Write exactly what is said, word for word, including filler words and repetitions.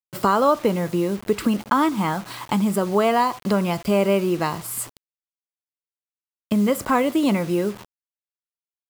follow-up interview between Angel and his abuela, Doña Tere Rivas. In this part of the interview,